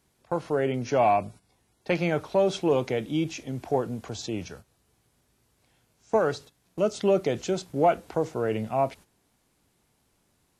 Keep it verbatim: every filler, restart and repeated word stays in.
perforating job, taking a close look at each important procedure. First, let's look at just what perforating option.